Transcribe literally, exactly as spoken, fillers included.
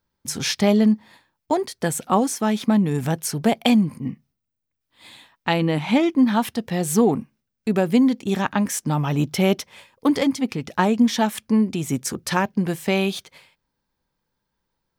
zu stellen und das Ausweichmanöver zu beenden. Eine heldenhafte Person überwindet ihre Angstnormalität und entwickelt Eigenschaften, die sie zu Taten befähigt,